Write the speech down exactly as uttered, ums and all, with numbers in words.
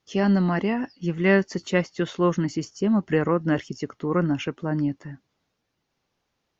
Океаны-моря являются частью сложной системы природной архитектуры нашей планеты.